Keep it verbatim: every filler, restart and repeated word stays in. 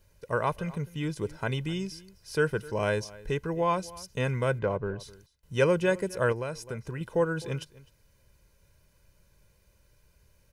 are often confused with honeybees, syrphid flies, paper wasps, and mud daubers. Yellow jackets are less than three quarters inch